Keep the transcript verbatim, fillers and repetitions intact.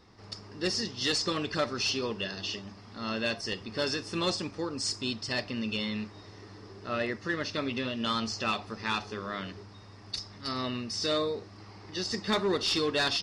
This is just going to cover shield dashing. Uh, that's it, because it's the most important speed tech in the game. Uh, you're pretty much going to be doing it non-stop for half the run. Um, so, just to cover what shield dashing